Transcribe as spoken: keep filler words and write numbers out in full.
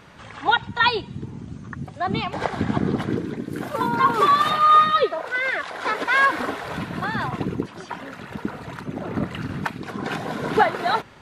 một tay lần này ôi tổ ha chặt tao vậy nữa